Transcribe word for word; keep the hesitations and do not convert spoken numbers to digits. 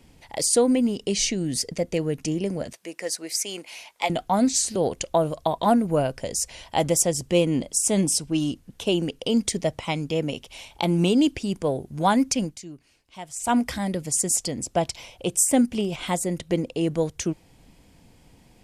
so many issues that they were dealing with, because we've seen an onslaught of, uh, on workers. Uh, this has been since we came into the pandemic, and many people wanting to have some kind of assistance, but it simply hasn't been able to